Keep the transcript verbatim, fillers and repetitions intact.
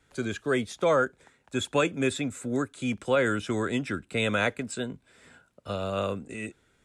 to this great start, despite missing four key players who were injured. Cam Atkinson, um, it,